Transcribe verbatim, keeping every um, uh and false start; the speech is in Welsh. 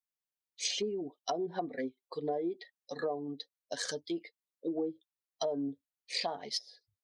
Lliw yng Nghymru gwneud rownd ychydig wy yn llaes.